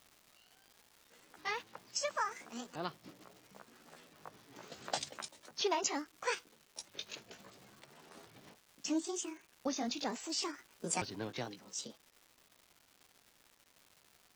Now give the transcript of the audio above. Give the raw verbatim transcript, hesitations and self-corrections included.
哎，师傅，哎，来了。去南城，快！程先生，我想去找四少。你家里能有这样的勇气？